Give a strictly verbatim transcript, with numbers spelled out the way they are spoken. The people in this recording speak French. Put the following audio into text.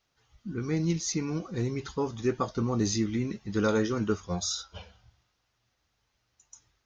Le Mesnil-Simon est limitrophe du département des Yvelines et de la région Île-de-France.